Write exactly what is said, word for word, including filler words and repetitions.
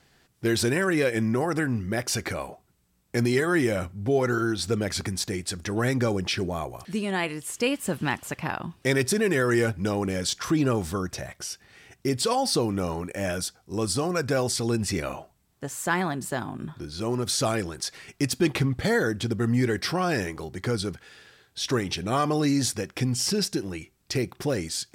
There's an area in northern Mexico, and the area borders the Mexican states of Durango and Chihuahua. The United States of Mexico. And it's in an area known as Trino Vertex. It's also known as La Zona del Silencio. The silent zone. The zone of silence. It's been compared to the Bermuda Triangle because of strange anomalies that consistently take place